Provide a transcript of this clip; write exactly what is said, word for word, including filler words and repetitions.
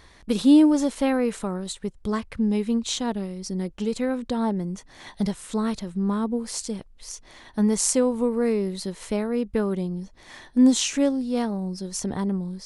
But here was a fairy forest with black moving shadows and a glitter of diamonds and a flight of marble steps and the silver roofs of fairy buildings and the shrill yells of some animals.